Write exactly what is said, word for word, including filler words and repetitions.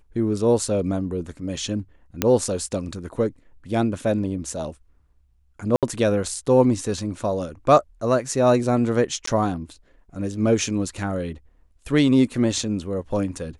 who was also a member of the Commission and also stung to the quick, began defending himself, and altogether a stormy sitting followed. But Alexei Alexandrovich triumphed, and his motion was carried. Three new commissions were appointed,